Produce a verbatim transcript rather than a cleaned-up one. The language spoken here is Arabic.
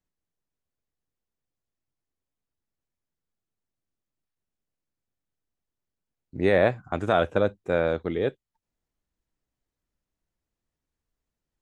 ياه، عديت على ثلاث كليات.